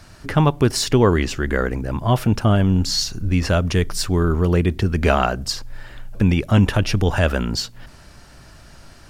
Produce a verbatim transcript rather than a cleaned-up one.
come up with stories regarding them. Oftentimes, these objects were related to the gods in the untouchable heavens.